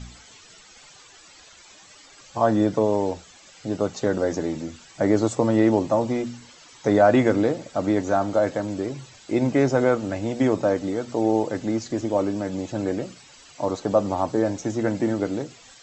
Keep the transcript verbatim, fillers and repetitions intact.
हाँ ये तो ये तो अच्छी एडवाइस रहेगी। आई गेस उसको मैं यही बोलता हूँ कि तैयारी कर ले, अभी एग्जाम का अटेम्प्ट दे। इन केस अगर नहीं भी होता है क्लियर तो एटलीस्ट किसी कॉलेज में एडमिशन ले ले और उसके बाद वहाँ पे एनसीसी कंटिन्यू कर ले।